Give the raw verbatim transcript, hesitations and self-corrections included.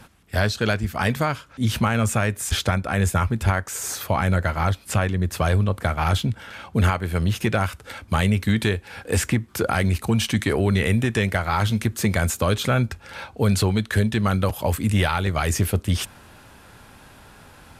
Ja, ist relativ einfach. Ich meinerseits stand eines Nachmittags vor einer Garagenzeile mit zweihundert Garagen und habe für mich gedacht, meine Güte, es gibt eigentlich Grundstücke ohne Ende, denn Garagen gibt es in ganz Deutschland und somit könnte man doch auf ideale Weise verdichten.